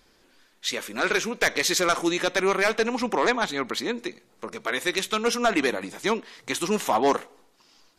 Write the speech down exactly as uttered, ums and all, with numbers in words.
Si al final resulta que ese es el adjudicatario real, tenemos un problema, señor presidente, porque parece que esto no es una liberalización, que esto es un favor.